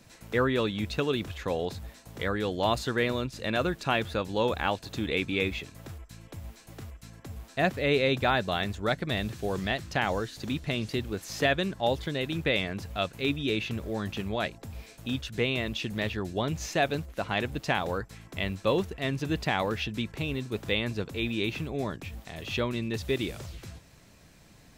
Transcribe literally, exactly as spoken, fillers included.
aerial utility patrols, aerial law surveillance, and other types of low-altitude aviation. F A A guidelines recommend for Met towers to be painted with seven alternating bands of aviation orange and white. Each band should measure one-seventh the height of the tower, and both ends of the tower should be painted with bands of aviation orange, as shown in this video.